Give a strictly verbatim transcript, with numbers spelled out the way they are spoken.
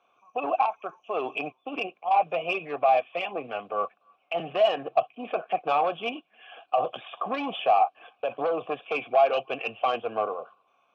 clue after clue, including odd behavior by a family member, and then a piece of technology, a, a screenshot that blows this case wide open and finds a murderer.